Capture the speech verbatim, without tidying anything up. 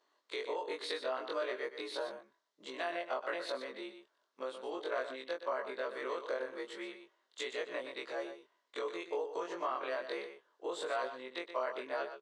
ਕਿ ਉਹ ਇੱਕ ਸਿਧਾਂਤ ਵਾਲੇ ਵਿਅਕਤੀ ਸਨ ਜਿਨ੍ਹਾਂ ਨੇ ਆਪਣੇ ਸਮੇਂ ਦੀ ਮਜ਼ਬੂਤ ਰਾਜਨੀਤਿਕ ਪਾਰਟੀ ਦਾ ਵਿਰੋਧ ਕਰਨ ਵਿੱਚ ਵੀ ਝਿਜਕ ਨਹੀਂ ਦਿਖਾਈ, ਕਿਉਂਕਿ ਉਹ ਕੁਝ ਮਾਮਲਿਆਂ 'ਤੇ ਉਸ ਰਾਜਨੀਤਿਕ ਪਾਰਟੀ ਨਾਲ